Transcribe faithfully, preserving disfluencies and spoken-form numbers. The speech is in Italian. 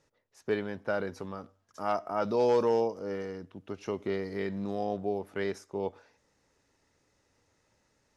sperimentare, insomma, a- adoro eh, tutto ciò che è nuovo, fresco.